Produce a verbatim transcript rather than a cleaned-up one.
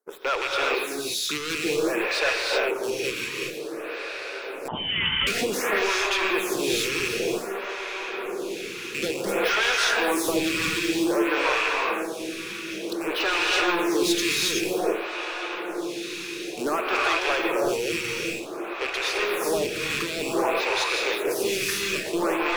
That was good and acceptable. Be conformed to this new, but be transformed by the beauty of your heart. The challenge is to see, not to think like an old, but to think like God wants us to think. Think